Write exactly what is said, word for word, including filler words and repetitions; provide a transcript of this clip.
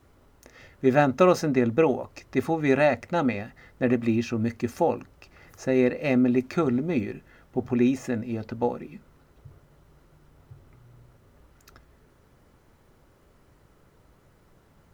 Vi väntar oss en del bråk, det får vi räkna med när det blir så mycket folk, säger Emily Kullmyr på polisen i Göteborg.